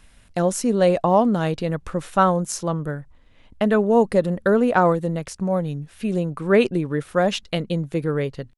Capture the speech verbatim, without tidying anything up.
Elsie lay all night in a profound slumber, and awoke at an early hour the next morning, feeling greatly refreshed and invigorated.